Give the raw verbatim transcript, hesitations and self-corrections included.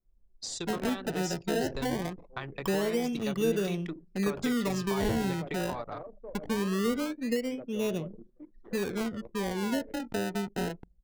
Superman rescues them and acquires the ability to project his bioelectric aura. It's a little, little, little. So it went into a little baby earth.